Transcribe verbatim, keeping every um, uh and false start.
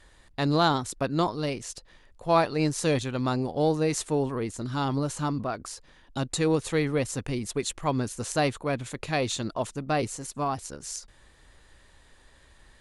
And last but not least, quietly inserted among all these fooleries and harmless humbugs are two or three recipes which promise the safe gratification of the basest vices.